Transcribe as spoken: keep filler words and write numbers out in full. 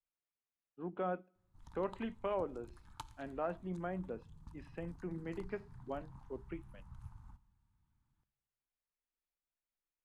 Rugarth, totally powerless and largely mindless, is sent to Medicus One for treatment.